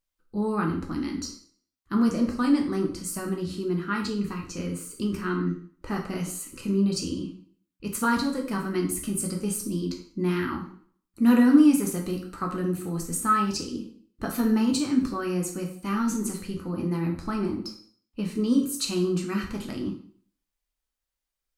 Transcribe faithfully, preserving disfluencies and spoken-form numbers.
or unemployment. And with employment linked to so many human hygiene factors, income, purpose, community, it's vital that governments consider this need now. Not only is this a big problem for society, but for major employers with thousands of people in their employment, if needs change rapidly.